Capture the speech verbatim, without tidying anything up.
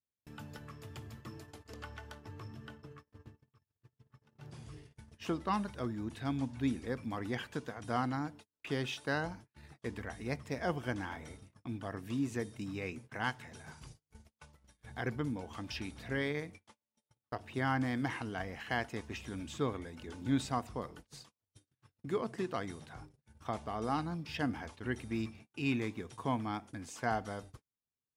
شلطانة أويوتها مضيلة بمريخة عدانا بيشتا ادرعيتها أفغناي امبر فيزا ديي براكلا أربمو خمشي تري طبيانة محلة يخاتي بشلم سغلة جو نيو ساوث ويلز قوت لي طايوتها خاطالانا مشمهت ركبي إلي جو كوما من سبب